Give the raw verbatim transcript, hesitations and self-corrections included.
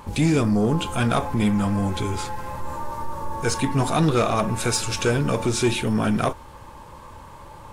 dieser Mond ein abnehmender Mond ist. Es gibt noch andere Arten festzustellen, ob es sich um einen ab